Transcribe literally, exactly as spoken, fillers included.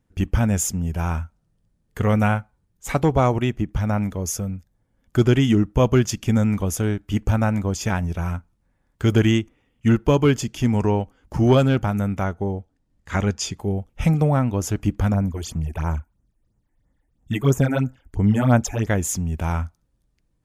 비판했습니다. 그러나 사도 바울이 비판한 것은 그들이 율법을 지키는 것을 비판한 것이 아니라 그들이 율법을 지킴으로 구원을 받는다고 가르치고 행동한 것을 비판한 것입니다. 이것에는 분명한 차이가 있습니다.